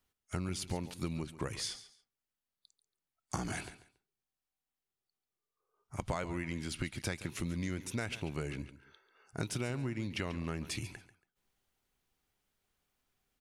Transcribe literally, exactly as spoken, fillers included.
and respond to them with grace. Amen. Our Bible readings this week are taken from the New International Version, and today I'm reading John nineteen.